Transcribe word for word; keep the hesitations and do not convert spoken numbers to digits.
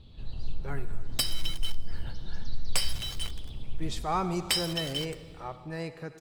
Very good. Vishwamitra ne apne khat